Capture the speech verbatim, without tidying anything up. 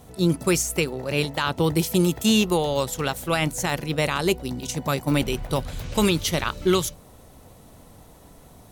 in queste ore. Il dato definitivo sull'affluenza arriverà alle quindici, poi come detto comincerà lo